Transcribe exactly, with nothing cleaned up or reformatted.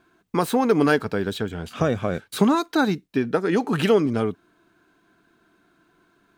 まあそうでもない方いらっしゃるじゃないですか、はいはい、そのあたりってなんかよく議論になる。